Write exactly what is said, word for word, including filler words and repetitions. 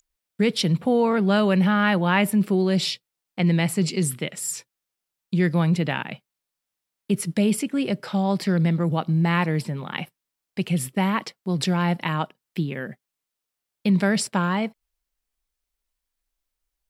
rich and poor, low and high, wise and foolish. And the message is this: you're going to die. It's basically a call to remember what matters in life, because that will drive out fear. In verse five,